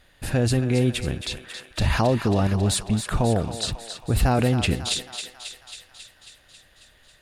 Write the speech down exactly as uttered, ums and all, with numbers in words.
First engagement, the Helgeliner was becalmed, without engines.